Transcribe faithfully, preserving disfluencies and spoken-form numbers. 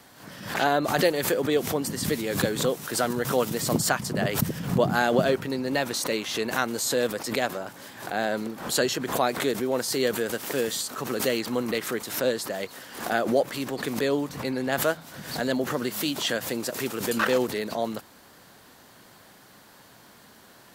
Um, I don't know if it'll be up once this video goes up, because I'm recording this on Saturday, but uh, we're opening the Nether station and the server together, um, so it should be quite good. We want to see over the first couple of days, Monday through to Thursday, uh, what people can build in the Nether, and then we'll probably feature things that people have been building on the